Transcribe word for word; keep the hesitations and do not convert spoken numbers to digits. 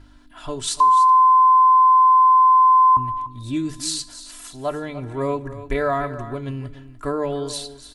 Host youths, fluttering robed, bare-armed women, girls,